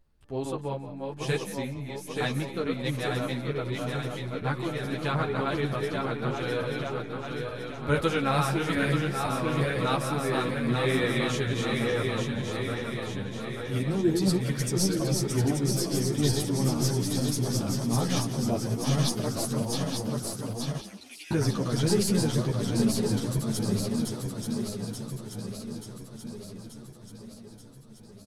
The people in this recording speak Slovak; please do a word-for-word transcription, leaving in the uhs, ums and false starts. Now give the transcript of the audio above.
spôsobom všetci, aj my, ktorí nechceme, nakoniec sme ťahali do čieta, pretože násilie, násilie nie je riešenie. Jednou věcí, keď chce se z druhou věcí, je věc toho násilí. Máš máš strach z toho. Riziko, riziko, riziko, riziko, riziko.